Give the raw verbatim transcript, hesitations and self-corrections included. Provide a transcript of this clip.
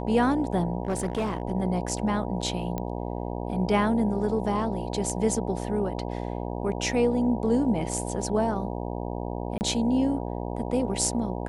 Beyond them was a gap in the next mountain chain, and down in the little valley just visible through it were trailing blue mists as well, and she knew that they were smoke.